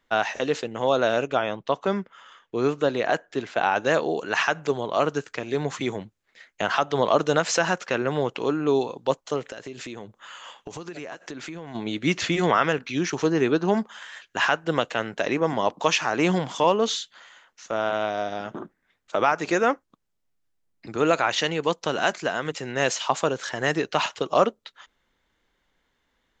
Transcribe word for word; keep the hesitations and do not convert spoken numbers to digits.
حلف ان هو لا يرجع ينتقم، ويفضل يقتل في اعدائه لحد ما الارض تكلمه فيهم. يعني لحد ما الارض نفسها تكلمه وتقول له بطل تقتيل فيهم. وفضل يقتل فيهم، يبيد فيهم، عمل جيوش وفضل يبيدهم لحد ما كان تقريبا ما ابقاش عليهم خالص. ف فبعد كده بيقول لك عشان يبطل قتل، قامت الناس حفرت خنادق تحت الارض